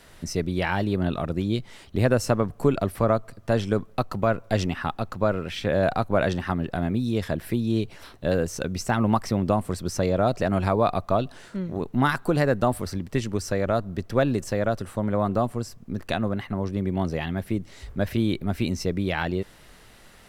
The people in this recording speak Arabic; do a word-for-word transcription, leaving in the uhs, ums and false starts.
انسيابية عالية من الأرضية. لهذا السبب كل الفرق تجلب أكبر أجنحة أكبر ش... أكبر أجنحة أمامية خلفية. بيستعملوا ماكسيموم داونفورس بالسيارات لأنه الهواء أقل. م. ومع كل هذا الداونفورس اللي بتجبه السيارات بتولد سيارات الفورمولا واحد داونفورس مثل كأنه نحن موجودين بمونزا، يعني ما في ما في ما في انسيابية عالية.